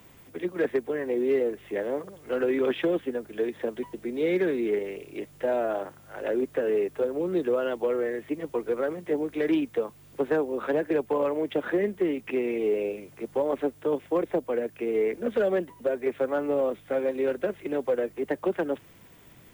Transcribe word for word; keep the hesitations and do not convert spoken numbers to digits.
La película se pone en evidencia, ¿no? No lo digo yo, sino que lo dice Enrique Piñeiro y, eh, y está a la vista de todo el mundo y lo van a poder ver en el cine porque realmente es muy clarito. O sea, ojalá que lo pueda ver mucha gente y que, que podamos hacer todos fuerza para que, no solamente para que Fernando salga en libertad, sino para que estas cosas no